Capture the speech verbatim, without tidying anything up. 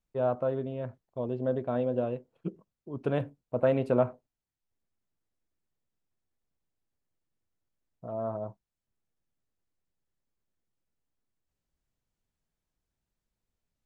ये आता ही नहीं है, कॉलेज में भी कहाँ ही मजा आए उतने, पता ही नहीं चला। हाँ हाँ।